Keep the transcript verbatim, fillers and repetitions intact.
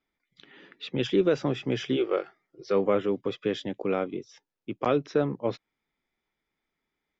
Śmieszliwe są śmieszliwe — zauważył pośpiesznie kulawiec i palcem ostro